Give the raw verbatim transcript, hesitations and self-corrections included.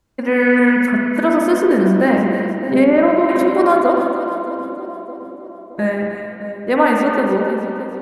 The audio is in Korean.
를 곁들여서 쓸 수도 있는데 얘로도 충분하죠? 네. 얘만 있을 때도